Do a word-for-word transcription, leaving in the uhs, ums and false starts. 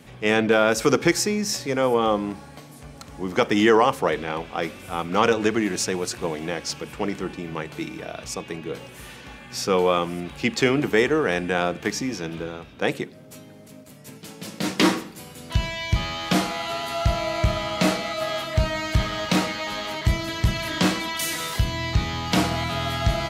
And uh, as for the Pixies, you know, um, we've got the year off right now. I, I'm not at liberty to say what's going next, but twenty thirteen might be uh, something good. So um, keep tuned to Vader and uh, the Pixies, and uh, thank you.